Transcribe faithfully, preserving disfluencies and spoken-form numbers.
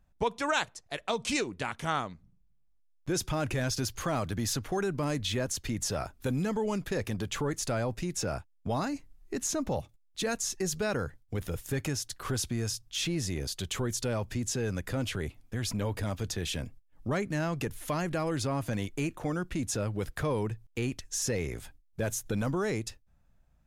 Book direct at L Q dot com. This podcast is proud to be supported by Jets Pizza, the number one pick in Detroit-style pizza. Why? It's simple. Jets is better. With the thickest, crispiest, cheesiest Detroit-style pizza in the country, there's no competition. Right now, get five dollars off any eight-corner pizza with code eight save. That's the number eight,